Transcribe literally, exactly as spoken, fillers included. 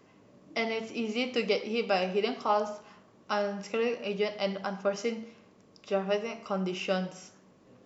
and it's easy to get hit by hidden costs, unscrupulous agent and unforeseen geographic conditions